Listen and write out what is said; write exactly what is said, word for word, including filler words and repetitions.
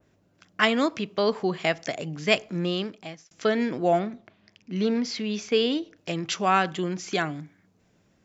I know people who have the exact name as Fann Wong Lim Swee Say and Chua Joon Siang